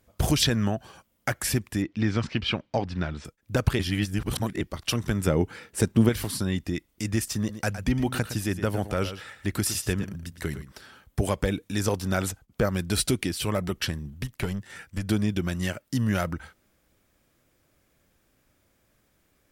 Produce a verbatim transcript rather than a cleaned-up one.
prochainement accepter les inscriptions Ordinals. D'après J V S Development et par Changpeng Zhao, cette nouvelle fonctionnalité est destinée à démocratiser davantage l'écosystème Bitcoin. Pour rappel, les Ordinals permettent de stocker sur la blockchain Bitcoin des données de manière immuable,